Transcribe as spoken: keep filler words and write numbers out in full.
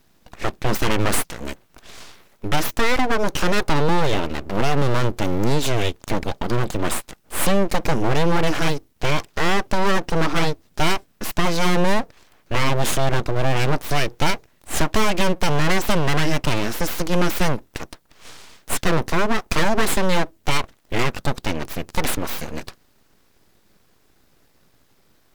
発表されましたね。ベストアルバムかなと思うようなボリューム満点にじゅういっきょく驚きました。新曲もりもり入って、アートワークも入って、スタジアム、ライブ収録ブルーレイもついて、初回限定ななせんななひゃくえん安すぎませんかと。しかも買う場、買う場所によって予約特典がついてたりしますよねと。